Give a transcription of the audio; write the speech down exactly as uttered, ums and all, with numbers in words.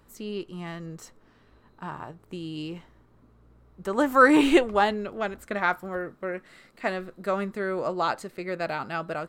and uh, the delivery when when it's going to happen. We're we're kind of going through a lot to figure that out now, but I'll